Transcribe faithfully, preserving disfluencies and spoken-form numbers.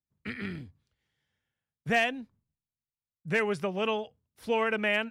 Then there was the little Florida man